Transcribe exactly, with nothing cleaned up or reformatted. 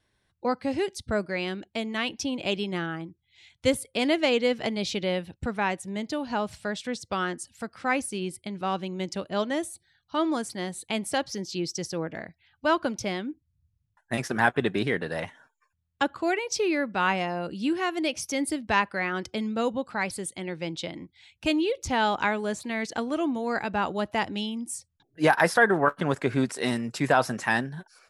or CAHOOTS program in nineteen eighty-nine. This innovative initiative provides mental health first response for crises involving mental illness, homelessness, and substance use disorder. Welcome, Tim. Thanks. I'm happy to be here today. According to your bio, you have an extensive background in mobile crisis intervention. Can you tell our listeners a little more about what that means? Yeah, I started working with CAHOOTS in two thousand ten.